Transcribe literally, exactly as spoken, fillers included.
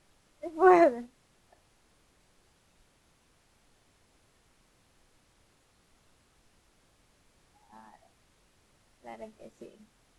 Se puede. Claro, claro que sí.